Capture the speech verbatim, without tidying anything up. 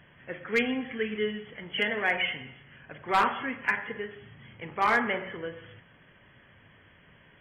of Greens leaders and generations of grassroots activists, environmentalists,